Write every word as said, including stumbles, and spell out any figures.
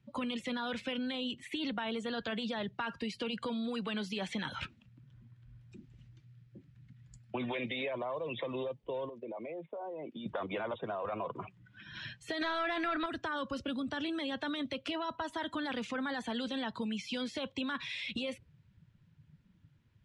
con el senador Ferney Silva, él es de la otra orilla del pacto histórico. Muy buenos días, senador. Muy buen día, Laura. Un saludo a todos los de la mesa y también a la senadora Norma. Senadora Norma Hurtado, pues preguntarle inmediatamente qué va a pasar con la reforma a la salud en la Comisión Séptima, y es